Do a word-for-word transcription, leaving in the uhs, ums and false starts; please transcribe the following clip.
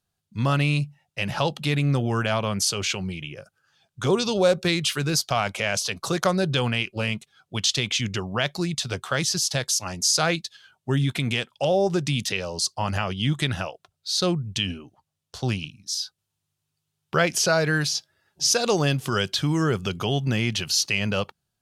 money, and help getting the word out on social media. Go to the webpage for this podcast and click on the donate link, which takes you directly to the Crisis Text Line site where you can get all the details on how you can help. So do, please. Brightsiders, settle in for a tour of the golden age of stand-up.